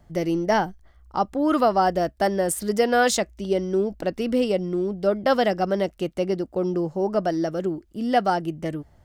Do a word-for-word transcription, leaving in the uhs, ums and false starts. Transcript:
ದರಿಂದ ಅಪೂರ್ವವಾದ ತನ್ನ ಸೃಜನಾಶಕ್ತಿಯನ್ನೂ ಪ್ರತಿಭೆಯನ್ನೂ ದೊಡ್ಡವರ ಗಮನಕ್ಕೆ ತೆಗೆದುಕೊಂಡು ಹೋಗಬಲ್ಲವರು ಇಲ್ಲವಾಗಿದ್ದರು